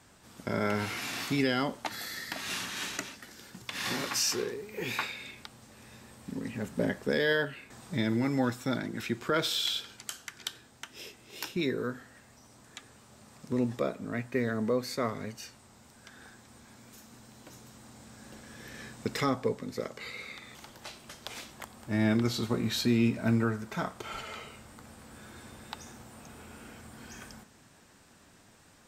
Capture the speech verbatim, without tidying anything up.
uh, heat out. Let's see. What we have back there. And one more thing. If you press here, a little button right there on both sides, the top opens up. And this is what you see under the top.